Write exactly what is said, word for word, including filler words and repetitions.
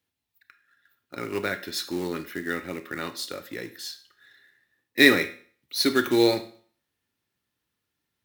I'll go back to school and figure out how to pronounce stuff. Yikes. Anyway, super cool.